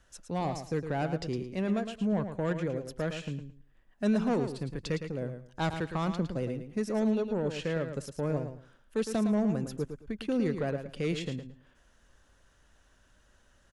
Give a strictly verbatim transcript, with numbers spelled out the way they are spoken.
lost their gravity in a much more cordial expression, and the host in particular, after contemplating his own liberal share of the spoil for some moments with peculiar gratification,